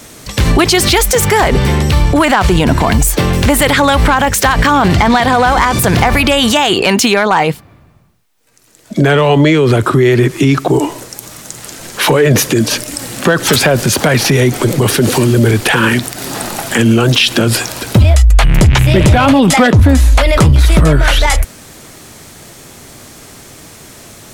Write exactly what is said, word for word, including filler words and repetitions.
which is just as good without the unicorns. Visit hello products dot com and let Hello add some everyday yay into your life. Not all meals are created equal. For instance, breakfast has the spicy egg McMuffin for a limited time, and lunch doesn't. McDonald's breakfast comes first.